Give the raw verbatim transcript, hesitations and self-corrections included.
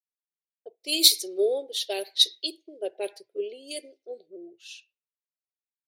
Op tiisdeitemoarn besoargje se iten by partikulieren oan hûs.